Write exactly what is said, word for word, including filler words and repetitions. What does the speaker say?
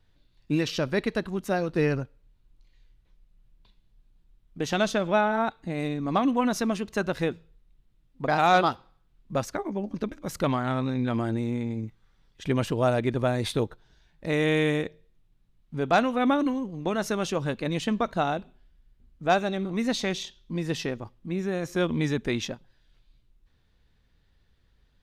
לשווק את הקבוצה יותר. בשנה שעברה, אמרנו בואו נעשה משהו קצת אחר. בהסכמה. בהסכמה, ברור, תמיד בהסכמה. למה אני... יש לי משהו רע להגיד, אבל אני אשתוק. ובאנו ואמרנו, בואו נעשה משהו אחר. כי אני יושם בקהל, ואז אני אומר, מי זה שש? מי זה שבע? מי זה עשר? מי זה תשע?